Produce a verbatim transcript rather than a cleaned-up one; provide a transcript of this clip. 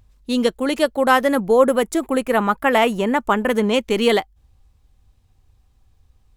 இங்க குளிக்கக் கூடாதுன்னு போர்டு வச்சும் குளிக்கிற மக்கள என்ன பண்றதுன்னே தெரியல.